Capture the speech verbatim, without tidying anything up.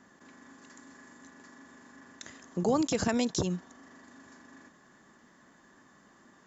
гонки хомяки